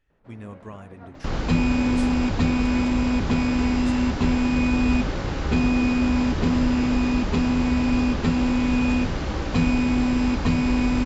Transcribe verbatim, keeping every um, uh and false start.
We know a bride in Detroit.